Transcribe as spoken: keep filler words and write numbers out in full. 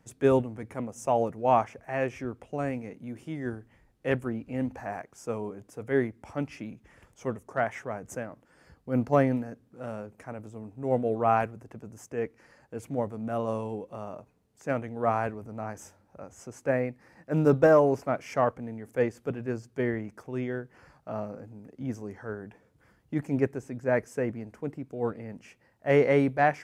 build and become a solid wash. As you're playing it, you hear every impact, so it's a very punchy sort of crash ride sound. When playing it uh, kind of as a normal ride with the tip of the stick, it's more of a mellow uh, sounding ride with a nice uh, sustain. And the bell is not sharpened in your face, but it is very clear uh, and easily heard. You can get this exact Sabian twenty-four inch A A Bash